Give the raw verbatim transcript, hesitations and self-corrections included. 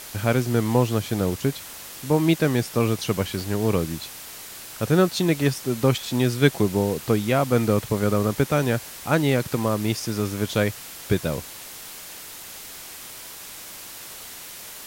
Charyzmy można się nauczyć, bo mitem jest to, że trzeba się z nią urodzić. A ten odcinek jest dość niezwykły, bo to ja będę odpowiadał na pytania, a nie jak to ma miejsce zazwyczaj pytał.